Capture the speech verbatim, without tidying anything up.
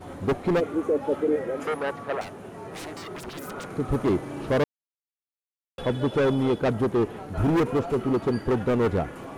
দক্ষিণ আফ্রিকার সফরে ওয়ানডে ম্যাচ খেলা থেকে শব্দ চয়ন নিয়ে কার্যত ঘুরিয়ে প্রশ্ন তুলেছেন প্রজ্ঞান ওঝা।